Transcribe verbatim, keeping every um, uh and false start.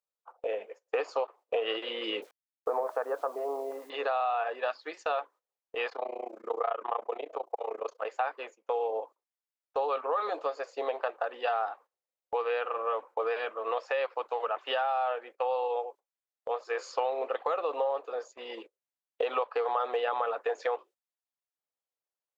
eh, eso. Eh, y pues me gustaría también ir a, ir a Suiza. Es un lugar más bonito con los paisajes y todo, todo el rollo. Entonces sí me encantaría poder, poder, no sé, fotografiar y todo. Entonces son recuerdos, ¿no? Entonces sí es lo que más me llama la atención.